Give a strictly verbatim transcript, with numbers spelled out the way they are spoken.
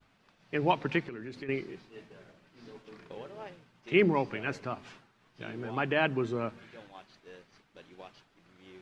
In what particular? Just any? Team roping, that's tough. Yeah, I mean, my dad was a.